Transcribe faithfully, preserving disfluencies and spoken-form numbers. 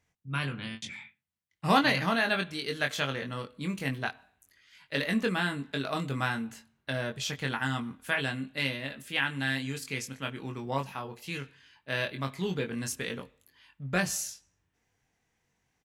ما له ناجح. هون هون انا بدي اقول لك شغله انه يمكن لا الاون ديماند الاون ديماند بشكل عام فعلا ايه في عنا يوز كيس مثل ما بيقولوا واضحه وكتير مطلوبه بالنسبه له، بس